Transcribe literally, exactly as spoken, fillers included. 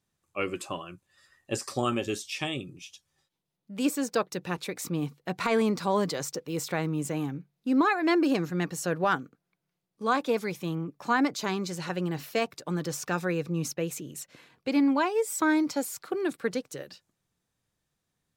over time as climate has changed. This is Doctor Patrick Smith, a paleontologist at the Australian Museum. You might remember him from episode one. Like everything, climate change is having an effect on the discovery of new species, but in ways scientists couldn't have predicted.